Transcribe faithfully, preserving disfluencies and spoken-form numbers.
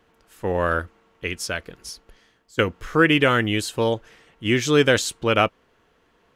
for eight seconds. So pretty darn useful. Usually they're split up